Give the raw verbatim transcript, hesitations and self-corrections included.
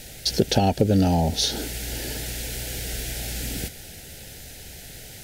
to the top of the nose.